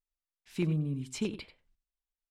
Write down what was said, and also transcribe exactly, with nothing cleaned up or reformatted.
femininitet.